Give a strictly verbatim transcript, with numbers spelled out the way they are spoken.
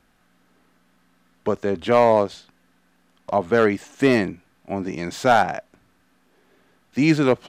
but their jaws are very thin on the inside. These are the